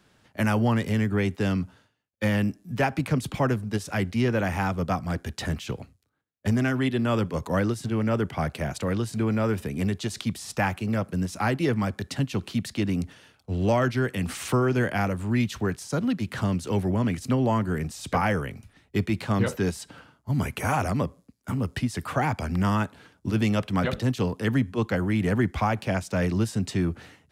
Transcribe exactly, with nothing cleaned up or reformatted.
and I want to integrate them. And that becomes part of this idea that I have about my potential. And then I read another book, or I listen to another podcast, or I listen to another thing, and it just keeps stacking up. And this idea of my potential keeps getting larger and further out of reach, where it suddenly becomes overwhelming. It's no longer inspiring. It becomes yep. this, oh my God, I'm a I'm a piece of crap. I'm not living up to my yep. potential. Every book I read, every podcast I listen to,